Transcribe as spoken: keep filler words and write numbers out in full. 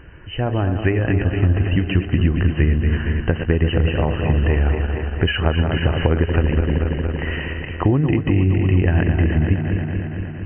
Ich habe ein sehr interessantes YouTube-Video gesehen, das werde ich euch auch in der Beschreibung dieser Folge verlinken. Die Grundidee, die er in diesem Video